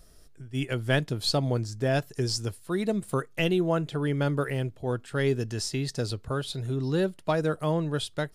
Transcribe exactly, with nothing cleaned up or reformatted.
the event of someone's death is the freedom for anyone to remember and portray the deceased as a person who lived by their own respective